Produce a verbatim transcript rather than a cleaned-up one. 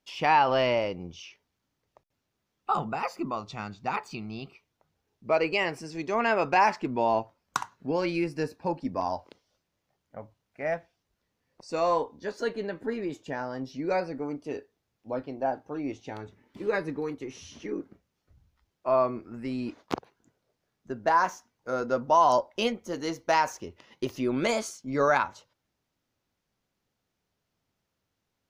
challenge. Oh, basketball challenge. That's unique. But again, since we don't have a basketball, we'll use this Pokeball. Okay? So, just like in the previous challenge, you guys are going to, like in that previous challenge, you guys are going to shoot um the the bas uh, the ball into this basket. If you miss, you're out.